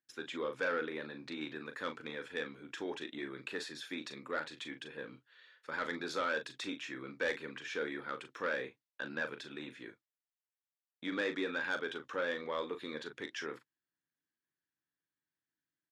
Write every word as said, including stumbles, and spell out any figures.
that you are verily and indeed in the company of him who taught it you, and kiss his feet in gratitude to him, for having desired to teach you, and beg him to show you how to pray, and never to leave you. You may be in the habit of praying while looking at a picture of